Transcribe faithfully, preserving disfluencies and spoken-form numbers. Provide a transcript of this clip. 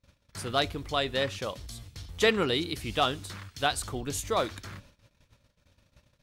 so they can play their shots. Generally, if you don't, that's called a stroke.